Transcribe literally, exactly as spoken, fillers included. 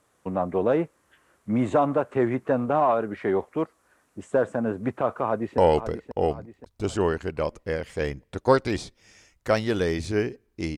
Bundan dolayı mizanda tevhidden daha ağır bir şey yoktur. İsterseniz bir takı hadisin. Open om te zorgen dat er geen tekort is, kan je lezen in